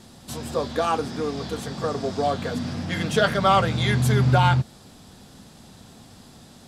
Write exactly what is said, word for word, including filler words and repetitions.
some stuff God is doing with this incredible broadcast. You can check them out at YouTube dot com.